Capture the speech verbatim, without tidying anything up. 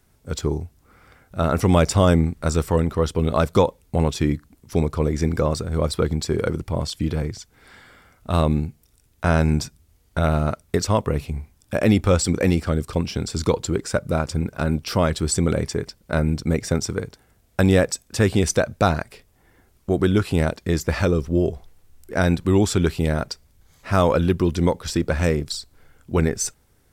at all. Uh, and from my time as a foreign correspondent, I've got one or two former colleagues in Gaza who I've spoken to over the past few days. Um, and uh, it's heartbreaking. Any person with any kind of conscience has got to accept that and, and try to assimilate it and make sense of it. And yet, taking a step back, what we're looking at is the hell of war. And we're also looking at how a liberal democracy behaves when it's